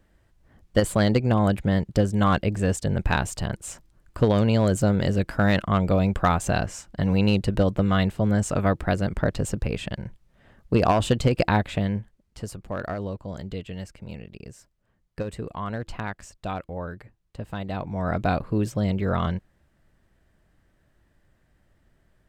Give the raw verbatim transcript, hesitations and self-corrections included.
This land acknowledgement does not exist in the past tense. Colonialism is a current ongoing process, and we need to build the mindfulness of our present participation. We all should take action to support our local Indigenous communities. Go to honor tax dot org to find out more about whose land you're on